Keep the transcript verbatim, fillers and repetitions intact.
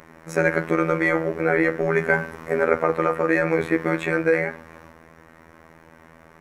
Se le captura una vía, una vía pública en el reparto de la Florida, municipio de Chinandega.